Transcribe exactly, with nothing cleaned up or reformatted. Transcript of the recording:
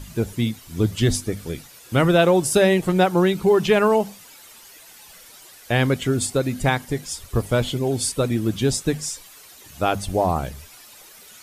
defeat logistically. Remember that old saying from that Marine Corps general? Amateurs study tactics, professionals study logistics. That's why.